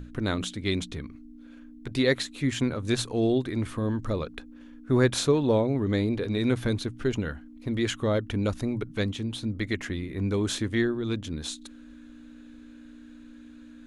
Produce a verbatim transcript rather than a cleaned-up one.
pronounced against him, but the execution of this old infirm prelate, who had so long remained an inoffensive prisoner, can be ascribed to nothing but vengeance and bigotry in those severe religionists